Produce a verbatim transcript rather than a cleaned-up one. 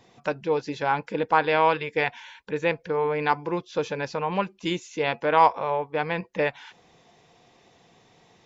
vantaggiosi, cioè anche le pale eoliche, per esempio in Abruzzo ce ne sono moltissime, però eh, ovviamente